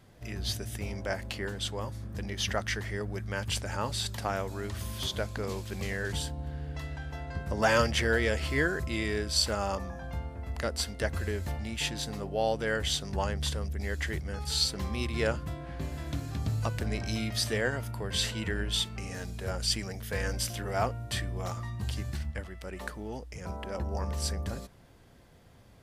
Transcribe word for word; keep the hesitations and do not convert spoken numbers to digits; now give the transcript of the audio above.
is the theme back here as well. The new structure here would match the house. Tile roof, stucco, veneers. The lounge area here is um, got some decorative niches in the wall there, some limestone veneer treatments, some media. Up in the eaves there, of course, heaters and uh, ceiling fans throughout to uh, keep everybody cool and uh, warm at the same time.